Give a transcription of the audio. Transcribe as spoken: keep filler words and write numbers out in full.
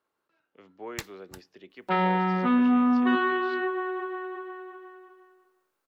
В бой идут одни старики, пожалуйста, закажите песню.